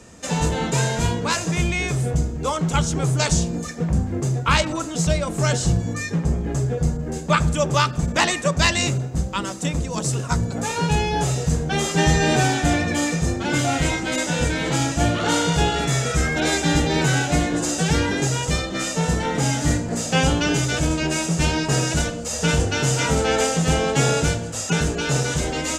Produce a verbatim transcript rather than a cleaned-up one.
Well, believe, don't touch me flesh. I wouldn't say you're fresh. Back to back, belly to belly, and I think you are slack.